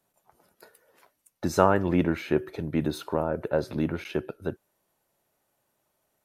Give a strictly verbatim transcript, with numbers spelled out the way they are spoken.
Design leadership can be described as leadership that